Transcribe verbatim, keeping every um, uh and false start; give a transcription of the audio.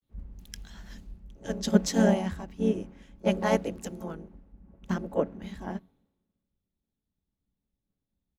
เงินชดเชยอะค่ะพี่ยังได้เต็มจำนวนตามกฎไหมคะ